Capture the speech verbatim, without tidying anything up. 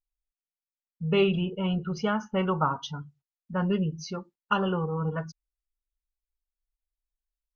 Bailey è entusiasta e lo bacia, dando inizio alla loro relazione.